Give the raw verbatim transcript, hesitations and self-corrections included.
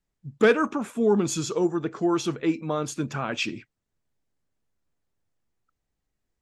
better performances over the course of eight months than Taichi.